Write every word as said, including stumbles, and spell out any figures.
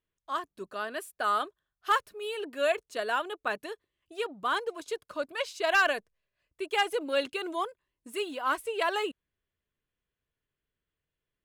اتھ دکانس تام ہتھَ میل گٲڑۍ چلاونہٕ پتہٕ یہ بنٛد وٕچھتھ کھوٚت مےٚ شرارت تکیاز مٲلکن ووٚن ز یہ آسہ یلے۔